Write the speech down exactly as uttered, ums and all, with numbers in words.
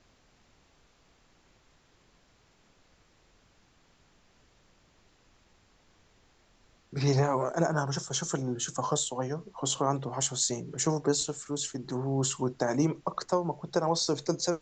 ليه لا، انا انا بشوف بشوف ال- بشوف اخويا الصغير اخويا الصغير عنده عشر سنين، بشوفه بيصرف فلوس في الدروس والتعليم اكتر ما كنت انا بصرف في ثالث